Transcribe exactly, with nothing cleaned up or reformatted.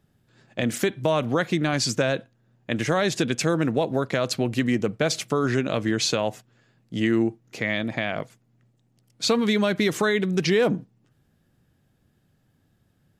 And Fitbod recognizes that and tries to determine what workouts will give you the best version of yourself you can have. Some of you might be afraid of the gym.